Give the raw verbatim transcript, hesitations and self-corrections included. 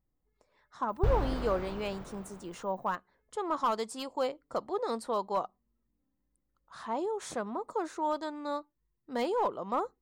好不容易有人愿意听自己说话，这么好的机会可不能错过。还有什么可说的呢？没有了吗？